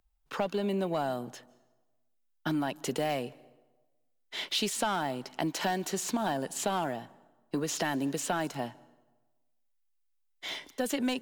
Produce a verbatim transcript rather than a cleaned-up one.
problem in the world, unlike today. She sighed and turned to smile at Sarah, who was standing beside her. Does it make